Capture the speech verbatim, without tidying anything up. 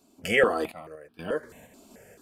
gear icon right there.